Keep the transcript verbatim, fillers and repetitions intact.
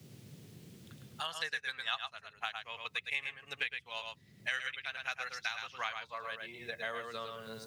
I don't say they've been the outside of the Pac twelve, but they came in from the Big twelve. Everybody kind of had their established rivals already, the Arizonas,